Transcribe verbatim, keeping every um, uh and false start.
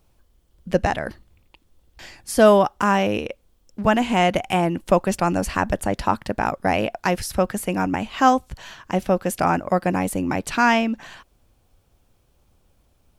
the better. So I went ahead and focused on those habits I talked about, right? I was focusing on my health. I focused on organizing my time.